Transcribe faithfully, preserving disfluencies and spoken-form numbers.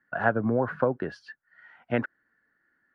have a more focused and